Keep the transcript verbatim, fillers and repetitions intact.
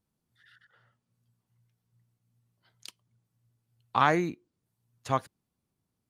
I talked